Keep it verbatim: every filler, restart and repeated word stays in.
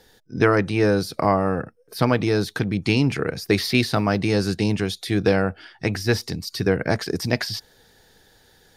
their ideas are, some ideas could be dangerous. They see some ideas as dangerous to their existence, to their ex. It's an ex.